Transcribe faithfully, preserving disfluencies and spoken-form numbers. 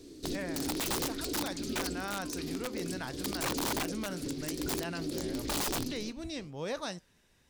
예, 한국 아줌마나 저 유럽에 있는 아줌마, 아줌마는 상당히 간단한 거예요. 근데 이분이 뭐에 관